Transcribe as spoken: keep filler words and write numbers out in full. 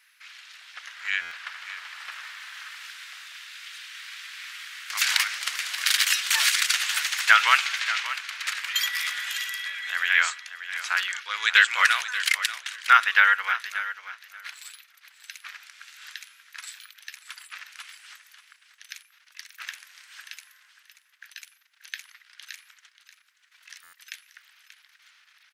Yeah, yeah. Down one, down one. There we nice. go. There we go. That's how you. Wait, wait, third more now. Third more now. No, they died right away. They died right away. They died right away.